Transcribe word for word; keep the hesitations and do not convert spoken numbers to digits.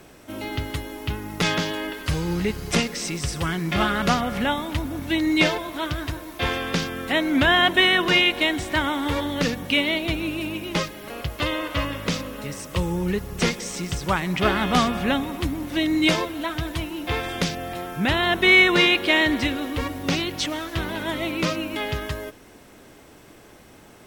All it takes is one drop of love in your heart, and maybe we can start again. Yes, all it takes is one drop of love in your life. Maybe we can do it right.